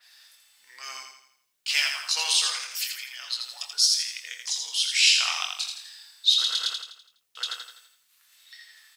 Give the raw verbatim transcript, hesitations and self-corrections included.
move camera closer. I had a few emails that wanted to see a closer shot. So